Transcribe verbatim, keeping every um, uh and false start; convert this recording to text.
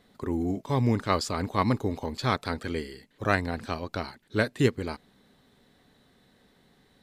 รู้ข้อมูลข่าวสารความมั่นคงของชาติทางทะเลรายงานข่าวอากาศและเทียบเวลา